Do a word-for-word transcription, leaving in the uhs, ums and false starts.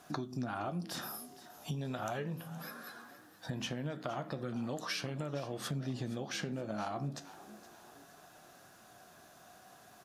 Guten Abend Ihnen allen. Es ist ein schöner Tag, aber ein noch schönerer, hoffentlich ein noch schönerer Abend.